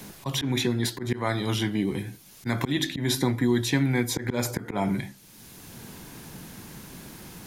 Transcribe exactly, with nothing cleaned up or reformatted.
Oczy mu się niespodziewanie ożywiły. Na policzki wystąpiły ciemne, ceglaste plamy.